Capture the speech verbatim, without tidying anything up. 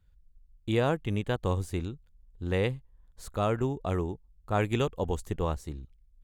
ইয়াৰ তিনিটা তহচিল লেহ, স্কাৰ্ডু আৰু কাৰ্গিলত অৱস্থিত আছিল।